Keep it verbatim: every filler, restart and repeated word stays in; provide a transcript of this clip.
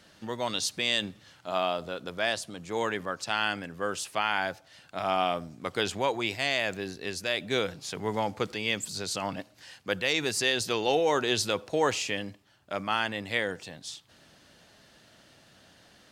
We're going to spend uh, the, the vast majority of our time in verse five uh, because what we have is, is that good. So we're going to put the emphasis on it. But David says, the Lord is the portion of mine inheritance.